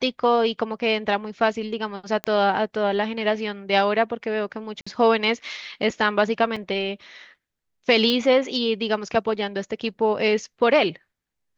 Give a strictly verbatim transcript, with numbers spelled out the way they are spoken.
práctico y como que entra muy fácil, digamos, a toda, a toda la generación de ahora, porque veo que muchos jóvenes están básicamente felices y digamos que apoyando a este equipo es por él.